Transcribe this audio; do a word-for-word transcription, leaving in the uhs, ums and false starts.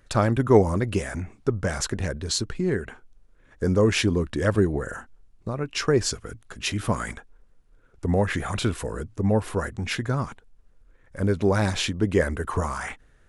Time to go on again. The basket had disappeared, and though she looked everywhere, not a trace of it could she find. The more she hunted for it, the more frightened she got, and at last she began to cry.